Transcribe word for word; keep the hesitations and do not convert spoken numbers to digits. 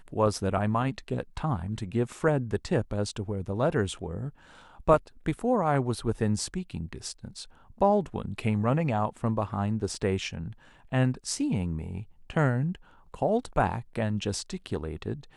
was that I might get time to give Fred the tip as to where the letters were, but before I was within speaking distance, Baldwin came running out from behind the station, and, seeing me, turned, called back, and gesticulated